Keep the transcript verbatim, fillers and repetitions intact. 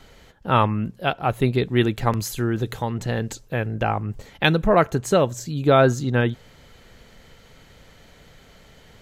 Um, I think it really comes through the content and um, and the product itself. So you guys, you know...